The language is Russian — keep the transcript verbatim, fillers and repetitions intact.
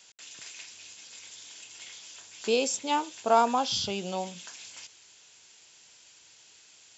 песня про машину